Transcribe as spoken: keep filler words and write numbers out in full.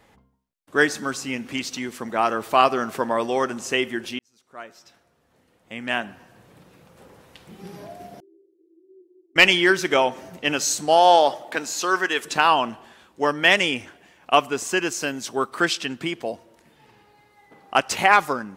Grace, mercy, and peace to you from God our Father and from our Lord and Savior Jesus Christ. Amen. Many years ago, in a small conservative town where many of the citizens were Christian people, a tavern